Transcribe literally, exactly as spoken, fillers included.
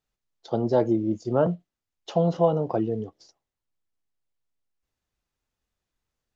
전자기기지만 청소와는 관련이 없어.